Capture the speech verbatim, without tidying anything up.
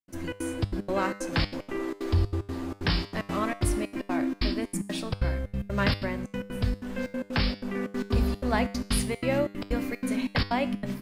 piece, the last one. I'm honored to make part of this special card for my friends. If you liked this video, feel free to hit like and